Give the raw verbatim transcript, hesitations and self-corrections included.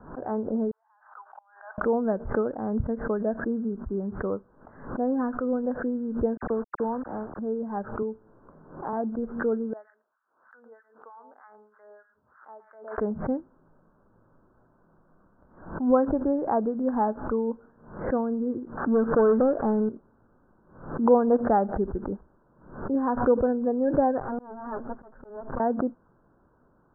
and in here Chrome Web Store, and search for the free V P N store. Now you have to go on the free V P N store Chrome, and here you have to add this trolley value to your Chrome and uh, add the extension. Once it is added, you have to show the, your folder and go on the ChatGPT. You have to open the new tab and you have to search for the ChatGPT.